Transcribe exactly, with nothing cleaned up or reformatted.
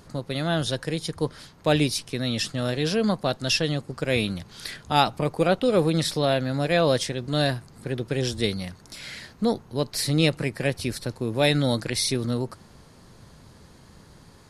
мы понимаем за критику политики нынешнего режима по отношению к Украине. А прокуратура вынесла мемориалу очередное предупреждение. Ну, вот не прекратив такую войну агрессивную в Украине,